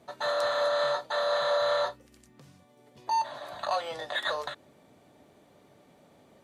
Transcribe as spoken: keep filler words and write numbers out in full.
All units code.